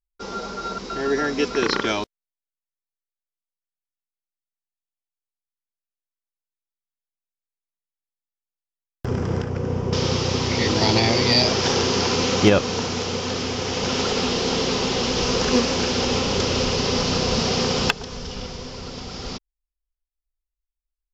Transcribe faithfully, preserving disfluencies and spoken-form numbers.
Over here and get this, Joe. Did it run out yet? Yep.